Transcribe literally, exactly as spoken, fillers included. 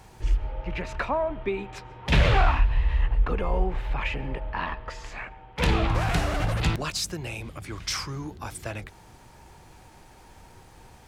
You just can't beat a good old-fashioned axe. What's the name of your true, authentic